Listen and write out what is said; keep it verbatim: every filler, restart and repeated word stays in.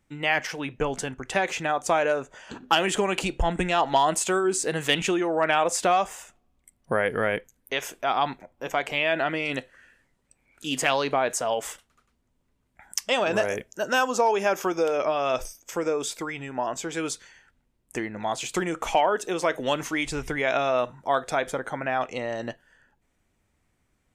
naturally built-in protection outside of, I'm just going to keep pumping out monsters and eventually you'll run out of stuff. Right, right. If um if I can, I mean, E-Tally by itself. Anyway, right. that that was all we had for the uh for those three new monsters. It was three new monsters, three new cards. It was like one for each of the three uh archetypes that are coming out in